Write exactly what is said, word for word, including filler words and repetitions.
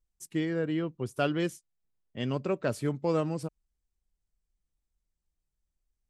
que, Darío, pues tal vez en otra ocasión podamos